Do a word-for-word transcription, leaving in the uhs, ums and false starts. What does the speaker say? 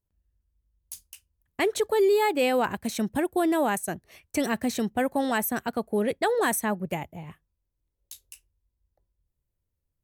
An ci kwalliya da yawa a kashin farko na wasan. Tun a kashin farkon wasan aka kori ɗan wasa guda ɗaya.